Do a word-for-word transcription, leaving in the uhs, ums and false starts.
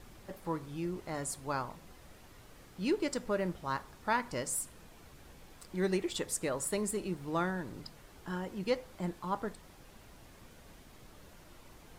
for you as well. You get to put in pla- practice your leadership skills, things that you've learned. Uh, you get an opportunity